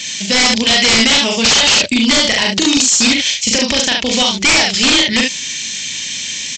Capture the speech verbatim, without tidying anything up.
Vergoula D M R recherche une aide à domicile. C'est un poste à pourvoir dès avril. Le